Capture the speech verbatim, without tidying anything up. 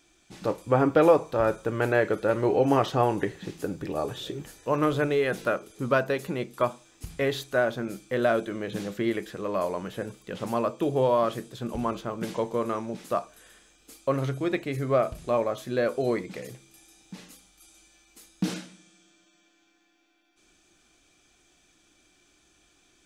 Mutta vähän pelottaa, että meneekö tämä minun oma soundi sitten pilalle siinä. Onhan se niin, että hyvä tekniikka estää sen eläytymisen ja fiiliksellä laulamisen ja samalla tuhoaa sitten sen oman soundin kokonaan, mutta onhan se kuitenkin hyvä laulaa silleen oikein.